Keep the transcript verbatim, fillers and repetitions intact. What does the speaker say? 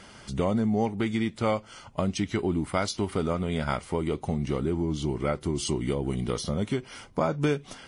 دان مرغ بگیرید تا آنچه که علوف است و فلان و این حرفا یا کنجاله و ذرت و سویا و این داستانا که باید به